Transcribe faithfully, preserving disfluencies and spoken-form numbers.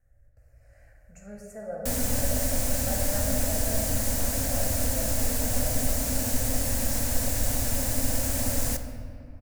Drusilla.